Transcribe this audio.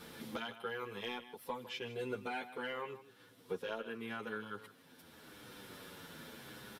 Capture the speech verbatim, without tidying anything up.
background. The amp will function in the background without any other